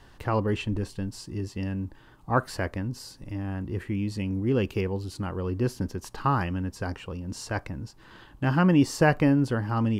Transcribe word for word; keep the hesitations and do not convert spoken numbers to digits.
calibration distance is in arc seconds, and if you're using relay cables, it's not really distance, it's time, and it's actually in seconds. Now, how many seconds or how many